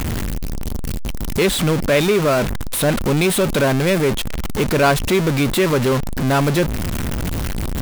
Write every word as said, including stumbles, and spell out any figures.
ਇਸ ਨੂੰ ਪਹਿਲੀ ਵਾਰ ਸੰਨ ਉੱਨੀ ਸੌ ਤਰਾਨਵੇਂ ਵਿੱਚ ਇੱਕ ਰਾਸ਼ਟਰੀ ਬਗੀਚੇ ਵਜੋਂ ਨਾਮਜ਼ਦ